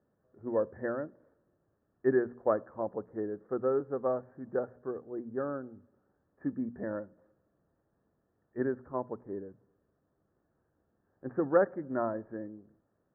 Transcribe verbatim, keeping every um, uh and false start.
who are parents, it is quite complicated. For those of us who desperately yearn to be parents, it is complicated. And so recognizing